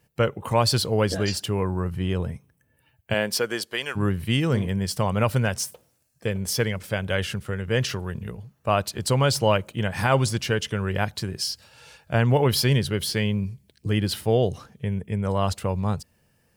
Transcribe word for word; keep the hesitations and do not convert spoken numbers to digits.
but crisis always yes. leads to a revealing. And so there's been a revealing in this time, and often that's then setting up a foundation for an eventual renewal. But it's almost like, you know, how was the church going to react to this? And what we've seen is we've seen leaders fall in, in the last twelve months.